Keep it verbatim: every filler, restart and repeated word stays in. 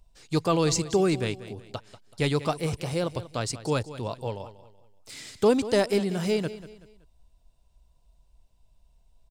joka loisi toiveikkuutta ja joka ehkä helpottaisi koettua oloa. Toimittaja Elina Heino